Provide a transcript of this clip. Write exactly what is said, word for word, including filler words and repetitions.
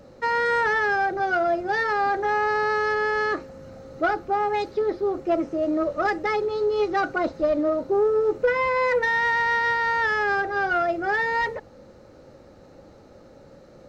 Popoveću sukersenu, oddaj mi nje zapašćenu kupala.